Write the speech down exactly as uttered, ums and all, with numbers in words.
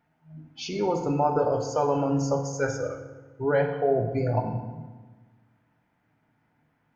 She was the mother of Solomon's successor, Rehoboam.